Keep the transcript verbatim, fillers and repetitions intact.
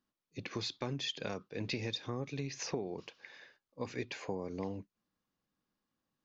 It was bunched up, and he had hardly thought of it for a long